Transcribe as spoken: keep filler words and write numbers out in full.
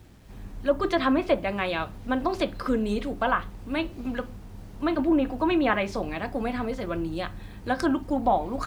แล้วกูจะทำให้เสร็จยังไงอ่ะมันต้องเสร็จคืนนี้ถูกปะล่ะไม่ไม่กับพรุ่งนี้กูก็ไม่มีอะไรส่งไงถ้ากูไม่ทำให้เสร็จวันนี้อ่ะแล้วคือลูกกูบอกลูก